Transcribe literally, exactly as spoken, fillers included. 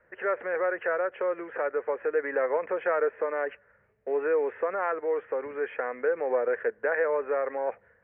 یک راست محور کرد چالوس حد فاصله بیلقان تا شهرستانک، حوزه استان البرز تا روز شنبه مورخ ده آذر ماه